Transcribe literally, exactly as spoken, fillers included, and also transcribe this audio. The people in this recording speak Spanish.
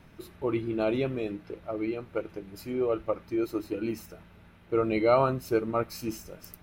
Estos originariamente habían pertenecido al Partido Socialista, pero negaban ser marxistas.